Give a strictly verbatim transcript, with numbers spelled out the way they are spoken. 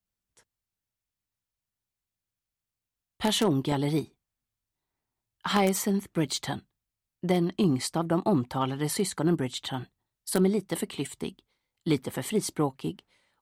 Persongalleri. Hyacinth Bridgerton, den yngsta av de omtalade syskonen Bridgerton, som är lite för klyftig, lite för frispråkig